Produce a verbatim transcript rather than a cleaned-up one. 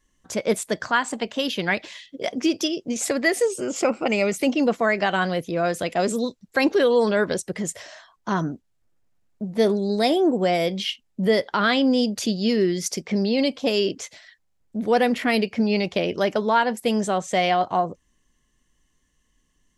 To, it's the classification, right? Do, do, so this is so funny. I was thinking before I got on with you, I was like, I was l- frankly a little nervous because um, the language that I need to use to communicate what I'm trying to communicate, like a lot of things I'll say, I'll, I'll